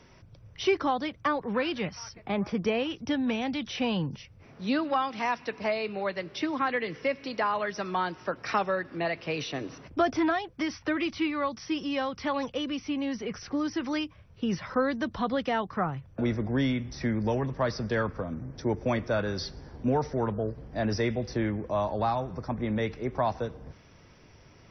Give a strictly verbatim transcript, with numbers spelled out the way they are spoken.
She called it outrageous and today demanded change. You won't have to pay more than two hundred fifty dollars a month for covered medications. But tonight, this thirty-two-year-old C E O telling A B C News exclusively he's heard the public outcry. We've agreed to lower the price of Daraprim to a point that is more affordable and is able to uh, allow the company to make a profit